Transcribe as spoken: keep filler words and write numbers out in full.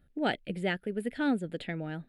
What exactly was the cause of the turmoil?